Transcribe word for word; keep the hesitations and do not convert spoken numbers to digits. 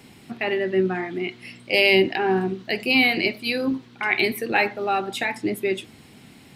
competitive environment. And um, again, if you are into like the law of attraction, it's very